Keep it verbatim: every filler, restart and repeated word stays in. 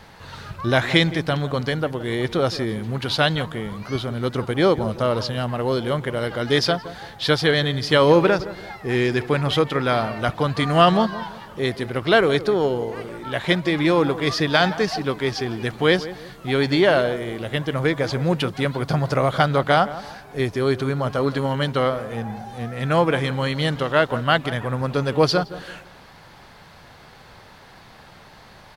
La gente está muy contenta porque esto de hace muchos años, que incluso en el otro periodo, cuando estaba la señora Margot de León, que era la alcaldesa, ya se habían iniciado obras, eh, después nosotros la, las continuamos, este, pero claro, esto la gente vio lo que es el antes y lo que es el después, y hoy día eh, la gente nos ve que hace mucho tiempo que estamos trabajando acá. Este, hoy estuvimos hasta el último momento en, en, en obras y en movimiento acá, con máquinas, con un montón de cosas.